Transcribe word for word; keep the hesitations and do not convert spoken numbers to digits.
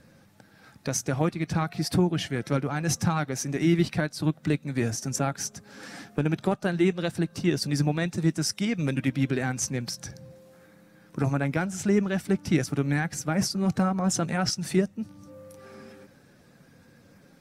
dass der heutige Tag historisch wird, weil du eines Tages in der Ewigkeit zurückblicken wirst und sagst, wenn du mit Gott dein Leben reflektierst, und diese Momente wird es geben, wenn du die Bibel ernst nimmst, wo du auch mal dein ganzes Leben reflektierst, wo du merkst, weißt du noch damals am ersten vierten